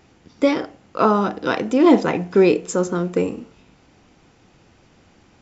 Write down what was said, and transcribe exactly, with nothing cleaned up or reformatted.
then uh like do you have like grades or something